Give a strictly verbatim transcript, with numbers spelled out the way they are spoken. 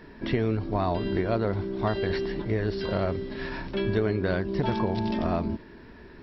Tune while the other harpist is uh, doing the typical um,